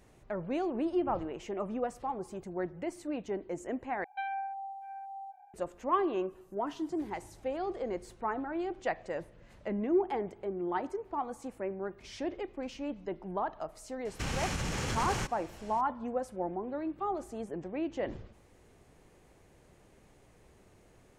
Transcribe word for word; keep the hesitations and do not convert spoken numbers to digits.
A real re-evaluation of U S policy toward this region is imperative. Of trying, Washington has failed in its primary objective. A new and enlightened policy framework should appreciate the glut of serious threats caused by flawed U S warmongering policies in the region.